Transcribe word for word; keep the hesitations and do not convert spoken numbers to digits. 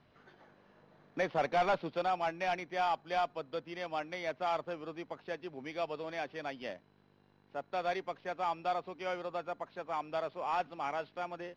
नाही, सरकारला सूचना मांडणे आणि त्या आपल्या पद्धतीने मांडणे याचा अर्थ विरोधी पक्षाची भूमिका बदलणे असे नाही आहे. सत्ताधारी पक्षाचा आमदार असो किंवा विरोधाच्या पक्षाचा आमदार असो, आज महाराष्ट्रामध्ये